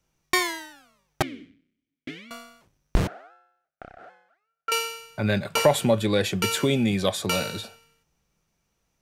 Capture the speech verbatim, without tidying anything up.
And then a cross modulation between these oscillators.